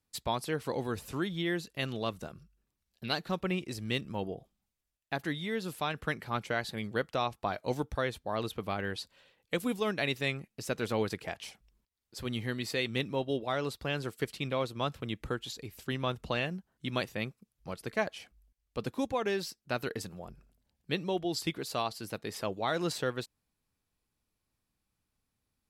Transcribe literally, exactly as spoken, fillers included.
sponsor for over three years and love them. And that company is Mint Mobile. After years of fine print contracts getting ripped off by overpriced wireless providers, if we've learned anything, it's that there's always a catch. So when you hear me say Mint Mobile wireless plans are fifteen dollars a month when you purchase a three-month plan, you might think, what's the catch? But the cool part is that there isn't one. Mint Mobile's secret sauce is that they sell wireless service